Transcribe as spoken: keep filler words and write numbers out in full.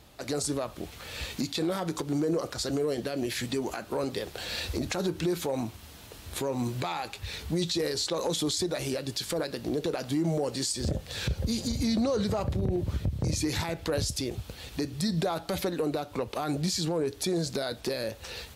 against Liverpool. You cannot have a Kobbie-Mainoo and Casemiro in that midfield. They will outrun them. And you try to play from from back, which uh, Slot also said that he identified that United are doing more this season. You know, Liverpool is a high press team. They did that perfectly on that club, and this is one of the things that uh,